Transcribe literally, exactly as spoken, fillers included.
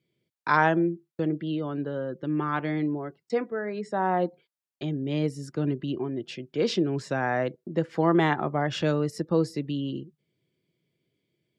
I'm going to be on the, the modern, more contemporary side, and Miz is going to be on the traditional side. The format of our show is supposed to be